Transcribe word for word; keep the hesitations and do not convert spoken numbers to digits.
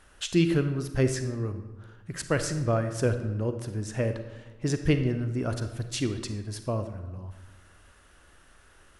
Steichen was pacing the room, expressing by certain nods of his head his opinion of the utter fatuity of his father-in-law.